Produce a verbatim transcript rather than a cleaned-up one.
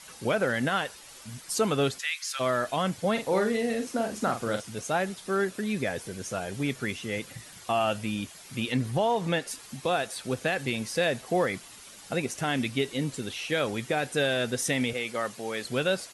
whether or not some of those takes are on point, or it's not. It's not for us to decide. It's for for you guys to decide. We appreciate uh, the the involvement. But with that being said, Corey, I think it's time to get into the show. We've got uh, the Sammy Hagar boys with us.